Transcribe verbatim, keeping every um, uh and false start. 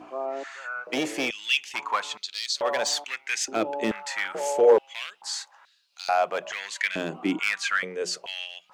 Beefy, lengthy question today, so we're going to split this up into four parts, uh, but Joel's going to be answering this all